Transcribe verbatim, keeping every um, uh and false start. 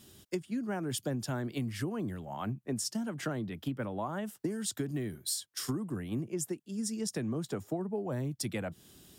If you'd rather spend time enjoying your lawn instead of trying to keep it alive, there's good news. TruGreen is the easiest and most affordable way to get a